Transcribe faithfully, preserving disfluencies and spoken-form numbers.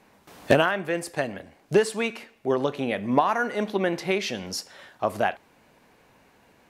And I'm Vince Penman. This week, we're looking at modern implementations of that